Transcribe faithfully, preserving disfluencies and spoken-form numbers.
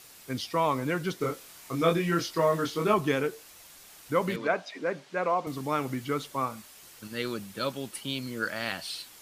and strong, and they're just a, another year stronger, so they'll get it. They'll be would, that that that offensive line will be just fine. And they would double team your ass